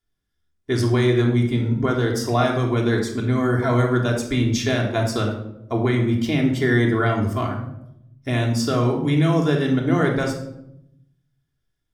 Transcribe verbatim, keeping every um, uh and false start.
is a way that we can, whether it's saliva, whether it's manure, however that's being shed, that's a, a way we can carry it around the farm. And so we know that in manure, it doesn't,